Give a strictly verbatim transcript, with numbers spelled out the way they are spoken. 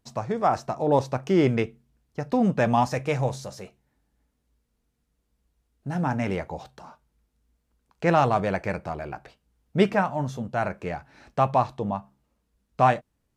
hyvästä olosta kiinni ja tuntemaan se kehossasi. Nämä neljä kohtaa. Kelaillaan vielä kertaalleen läpi. Mikä on sun tärkeä tapahtuma tai